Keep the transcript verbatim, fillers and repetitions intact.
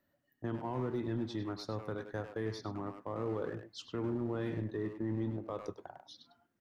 I am already imaging myself at a cafe somewhere far away, scribbling away and daydreaming about the past.